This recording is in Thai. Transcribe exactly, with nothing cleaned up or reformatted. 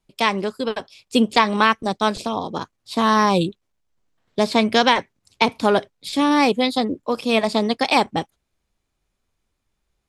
กันก็คือแบบจริงจังมากนะตอนสอบอ่ะใช่แล้วฉันก็แบบแอบทรใช่เพื่อนฉันโอเคแล้วฉันก็แอบแบบ